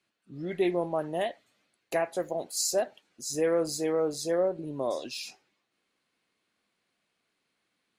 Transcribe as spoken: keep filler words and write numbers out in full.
Rue des Romanettes, quatre-vingt-sept, zéro zéro zéro Limoges